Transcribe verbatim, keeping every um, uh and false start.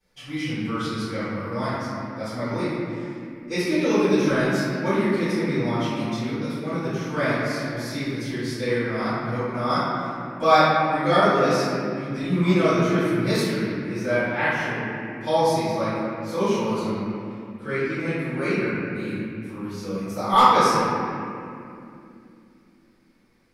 Distribution versus government reliance. That's my belief. It's good to look at the trends. What are your kids going to be launching into? That's one of the trends. We'll see if it's here to stay or not. I hope not. But regardless, we know the truth from history is that actual policies like socialism create even a greater need for resilience. The opposite